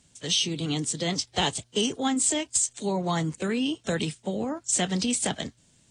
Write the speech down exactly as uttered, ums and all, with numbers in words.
the shooting incident. That's eight one six, four one three, three four seven seven.